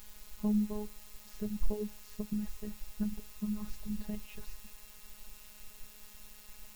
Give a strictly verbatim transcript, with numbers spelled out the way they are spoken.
Humble, simple, submissive, and unostentatious.